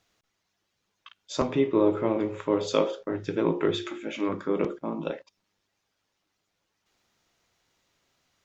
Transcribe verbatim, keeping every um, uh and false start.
Some people are calling for a software developer's professional code of conduct.